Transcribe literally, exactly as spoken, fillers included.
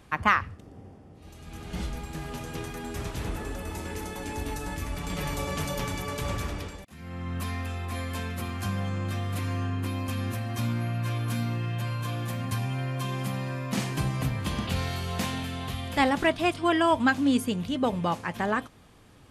ค่ะแต่ละประเทศทั่วโลกมักมีสิ่งที่บ่งบอกอัตลักษณ์